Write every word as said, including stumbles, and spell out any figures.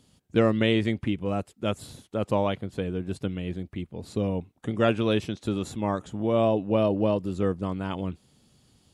they're amazing people. That's that's that's all I can say. They're just amazing people. So congratulations to the Smarks. Well, well, well deserved on that one.